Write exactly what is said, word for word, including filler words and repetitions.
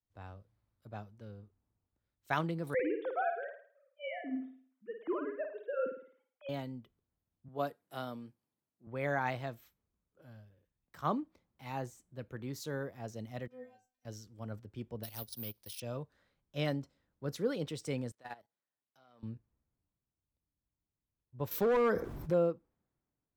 about about the founding of Radio Survivor and the two hundredth episode, and what um where I have uh, come as the producer, as an editor, as one of the people that helps make the show. And what's really interesting is that um, before the